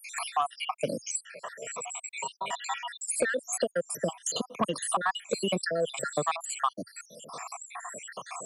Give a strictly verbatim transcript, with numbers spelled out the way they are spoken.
two point five billion dollars